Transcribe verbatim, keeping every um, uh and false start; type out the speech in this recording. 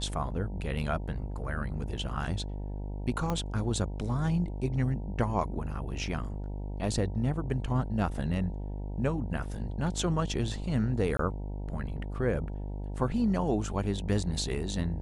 his father, getting up and glaring with his eyes, "because I was a blind, ignorant dog when I was young, as had never been taught nothing, and knowed nothing, not so much as him there," pointing to Crib, "for he knows what his business is, and